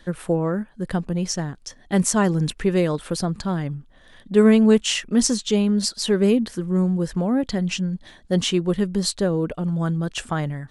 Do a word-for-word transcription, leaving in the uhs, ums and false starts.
Therefore the company sat, and silence prevailed for some time, during which Missus James surveyed the room with more attention than she would have bestowed on one much finer.